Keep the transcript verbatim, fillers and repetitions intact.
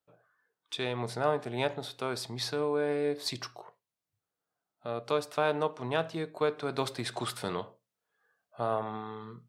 че емоционална интелигентност в този смисъл е всичко. А, тоест това е едно понятие, което е доста изкуствено. Ам,